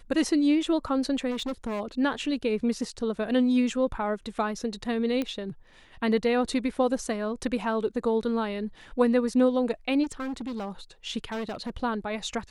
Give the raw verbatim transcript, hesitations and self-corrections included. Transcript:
But this unusual concentration of thought naturally gave Missus Tulliver an unusual power of device and determination, and a day or two before the sale, to be held at the Golden Lion, when there was no longer any time to be lost, she carried out her plan by a stratagem